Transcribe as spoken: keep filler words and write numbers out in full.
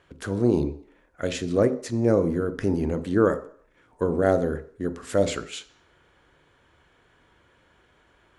Tolene, I should like to know your opinion of Europe, or rather, your professors.